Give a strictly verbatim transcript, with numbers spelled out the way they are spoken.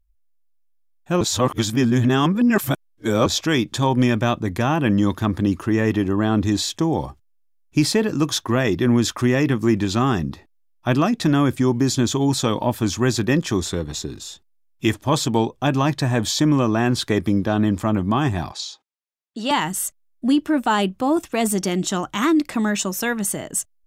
Hello Circus Villuhnamvinnerfa. Earl Street told me about the garden your company created around his store. He said it looks great and was creatively designed. I'd like to know if your business also offers residential services. If possible, I'd like to have similar landscaping done in front of my house. Yes, we provide both residential and commercial services.